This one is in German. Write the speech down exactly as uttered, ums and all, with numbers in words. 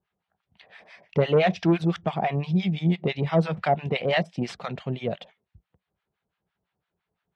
Der Lehrstuhl sucht noch einen Hiwi, der die Hausaufgaben der Erstis kontrolliert.